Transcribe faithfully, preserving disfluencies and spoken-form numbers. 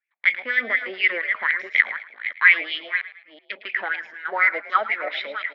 And hearing what the uterine clamps sound, that is, it becomes more of a globule shape,